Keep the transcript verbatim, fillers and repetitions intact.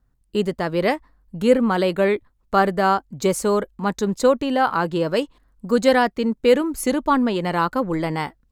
இது தவிர, கிர் மலைகள், பர்தா, ஜெசோர் மற்றும் சோட்டிலா ஆகியவை குஜராத்தின் பெரும் சிறுபான்மையினராக உள்ளன.